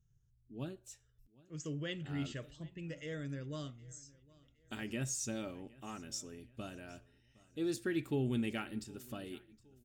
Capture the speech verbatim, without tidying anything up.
What? Was the wind, Grisha, uh, pumping the air in their lungs? I guess so, honestly. But uh, it was pretty cool when they got into the fight.